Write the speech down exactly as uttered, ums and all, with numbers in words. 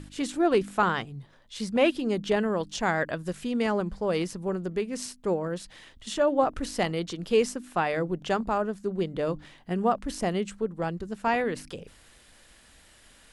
She's really fine. She's making a general chart of the female employees of one of the biggest stores to show what percentage, in case of fire, would jump out of the window and what percentage would run to the fire escape.